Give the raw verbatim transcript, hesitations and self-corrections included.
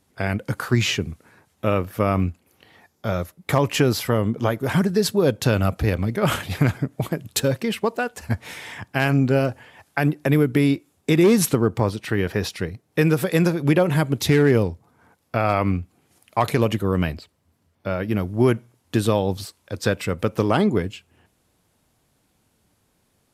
and accretion of um, of cultures from, like, how did this word turn up here? My God, you know, what, Turkish? What that? And uh, and and it would be, it is the repository of history. In the in the we don't have material um, archaeological remains, uh, you know, wood dissolves, et cetera. But the language